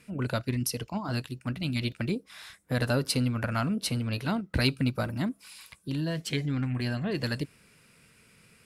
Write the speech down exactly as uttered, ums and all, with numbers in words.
உங்களுக்கு அப்பியரன்ஸ் இருக்கும். அதை கிளிக் பண்ணிட்டு நீங்கள் எடிட் பண்ணி வேறு ஏதாவது சேஞ்ச் பண்ணுறனாலும் சேஞ்ச் பண்ணிக்கலாம். ட்ரை பண்ணி பாருங்கள். இல்லை சேஞ்ச் பண்ண முடியாதவங்க இது எல்லாத்தையும்